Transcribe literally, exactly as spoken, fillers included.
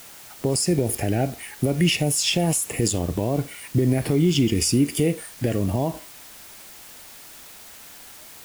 با سه داوطلب و بیش از شصت هزار بار به نتایجی رسید که در آنها